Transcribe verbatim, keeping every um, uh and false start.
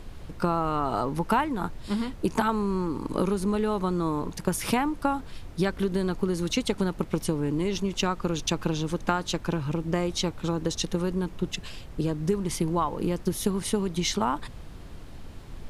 така вокальна, угу. і там розмальовано така схемка, як людина, коли звучить, як вона пропрацьовує нижню чакру, чакра живота, чакра грудей, чакра де щитовидна. Тут. І я дивлюся, і вау, я до всього-всього дійшла.